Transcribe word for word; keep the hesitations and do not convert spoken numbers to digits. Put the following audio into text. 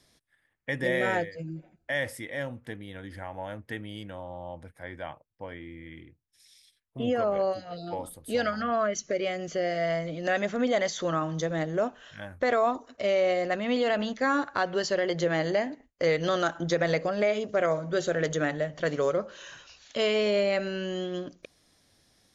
Ed è, immagino. eh sì, è un temino, diciamo, è un temino, per carità. Poi, comunque, vabbè, Io, tutto a posto, io non insomma. ho esperienze, nella mia famiglia nessuno ha un gemello, Eh, però eh, la mia migliore amica ha due sorelle gemelle, eh, non gemelle con lei, però due sorelle gemelle tra di loro. E,